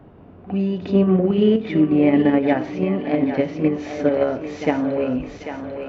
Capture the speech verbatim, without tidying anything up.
Wee Kim Wee, Juliana Yasin, and Jasmine Ser Xiang Wei.